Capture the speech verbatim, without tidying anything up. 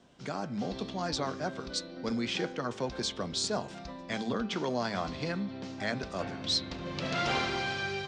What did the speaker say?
God multiplies our efforts when we shift our focus from self and learn to rely on Him and others.